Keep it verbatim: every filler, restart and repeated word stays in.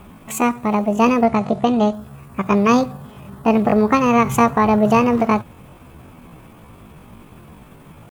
raksa pada bejana berkaki pendek akan naik dan permukaan air raksa pada bejana berkaki